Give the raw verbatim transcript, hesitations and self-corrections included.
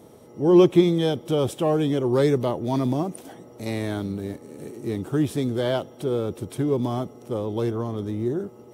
We're looking at uh, starting at a rate about one a month and increasing that uh, to two a month uh, later on in the year.